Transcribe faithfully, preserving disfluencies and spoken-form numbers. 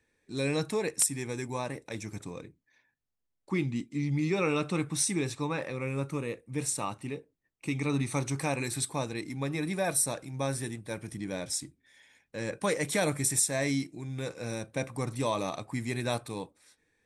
L'allenatore si deve adeguare ai giocatori. Quindi il miglior allenatore possibile, secondo me, è un allenatore versatile, che è in grado di far giocare le sue squadre in maniera diversa in base ad interpreti diversi. Eh, poi è chiaro che se sei un eh, Pep Guardiola a cui viene dato